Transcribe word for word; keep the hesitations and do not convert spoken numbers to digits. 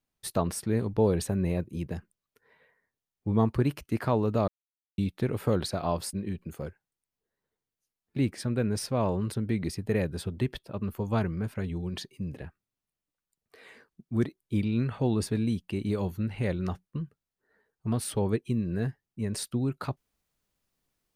ustanselig å bore seg ned i det, hvor man på riktig kalde dager nyter å føle seg avsten utenfor. Like som denne svalen som bygger sitt rede så dypt at den får varme fra jordens indre. Hvor ilden holdes ved like i ovnen hele natten, og man sover inne i en stor kapp